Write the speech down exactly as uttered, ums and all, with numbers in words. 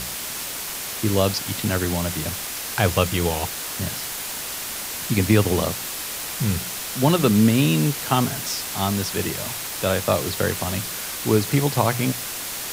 He loves each and every one of you. I love you all. Yes. You can feel the love. Hmm. One of the main comments on this video that I thought was very funny was people talking